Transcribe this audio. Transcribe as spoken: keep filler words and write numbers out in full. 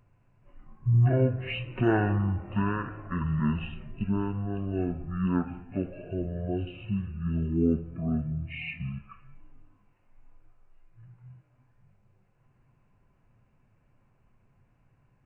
No obstante, el estreno en abierto jamás se llegó a producir.